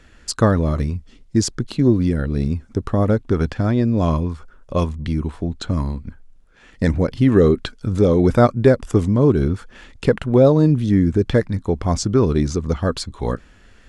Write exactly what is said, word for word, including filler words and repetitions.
Scarlatti is peculiarly the product of Italian love of beautiful tone, and what he wrote, though without depth of motive, kept well in view the technical possibilities of the harpsichord.